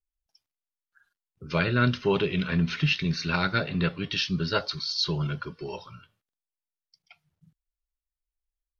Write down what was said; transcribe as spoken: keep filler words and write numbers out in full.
Weiland wurde in einem Flüchtlingslager in der britischen Besatzungszone geboren.